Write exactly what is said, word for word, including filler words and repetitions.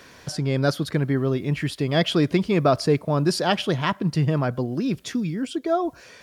passing game. That's what's going to be really interesting. Actually, thinking about Saquon, this actually happened to him, I believe, two years ago.